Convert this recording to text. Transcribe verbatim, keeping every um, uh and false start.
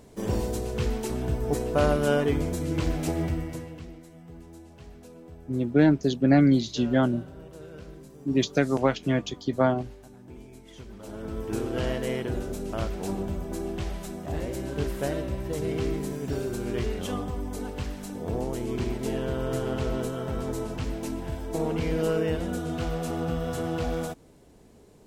Nie byłem też bynajmniej zdziwiony, gdyż tego właśnie oczekiwałem.